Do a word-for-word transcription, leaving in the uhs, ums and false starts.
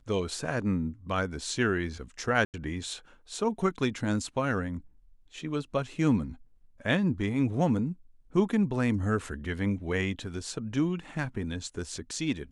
Though saddened by the series of tragedies so quickly transpiring, she was but human, and being woman, who can blame her for giving way to the subdued happiness that succeeded?